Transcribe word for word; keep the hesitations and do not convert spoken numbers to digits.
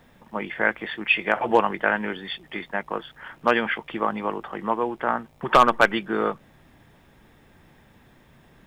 mai felkészültsége abban, amit ellenőriznek, az nagyon sok kívánnivalót hagy maga után. Utána pedig